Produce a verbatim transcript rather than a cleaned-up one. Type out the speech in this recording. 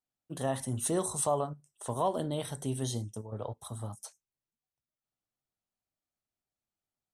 U dreigt in veel gevallen vooral in negatieve zin te worden opgevat.